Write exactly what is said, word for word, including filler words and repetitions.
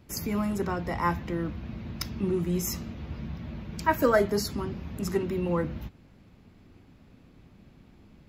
Feelings about the after movies. I feel like this one is gonna be more